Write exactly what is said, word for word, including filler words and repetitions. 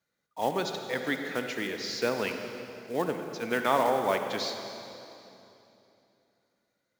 Almost every country is selling ornaments, and they're not all like just